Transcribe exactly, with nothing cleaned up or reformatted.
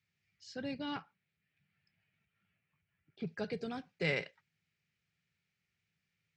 それがきっかけとなって